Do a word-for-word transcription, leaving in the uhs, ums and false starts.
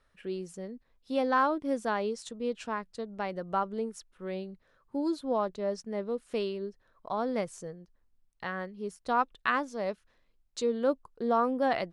reason, he allowed his eyes to be attracted by the bubbling spring whose waters never failed or lessened, and he stopped as if to look longer at